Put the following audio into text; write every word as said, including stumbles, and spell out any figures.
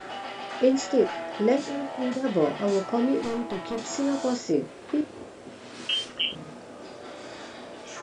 Instead, let us redouble our commitment to keep Singapore safe.